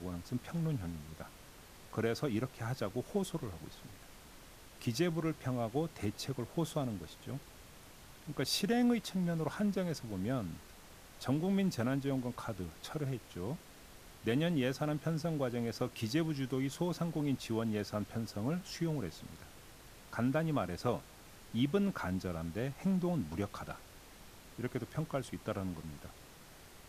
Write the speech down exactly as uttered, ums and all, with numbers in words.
하는 것은 평론형입니다. 그래서 이렇게 하자고 호소를 하고 있습니다. 기재부를 평하고 대책을 호소하는 것이죠. 그러니까 실행의 측면으로 한정해서 보면 전국민 재난지원금 카드 철회했죠. 내년 예산안 편성 과정에서 기재부 주도의 소상공인 지원 예산 편성을 수용을 했습니다. 간단히 말해서 입은 간절한데 행동은 무력하다. 이렇게도 평가할 수 있다는 겁니다.